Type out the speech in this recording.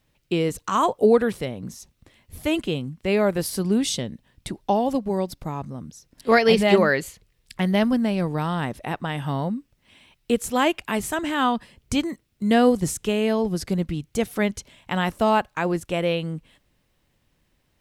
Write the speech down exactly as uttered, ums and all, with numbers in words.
is I'll order things thinking they are the solution to all the world's problems. Or at least and then, yours. And then when they arrive at my home, it's like I somehow didn't know the scale was going to be different. And I thought I was getting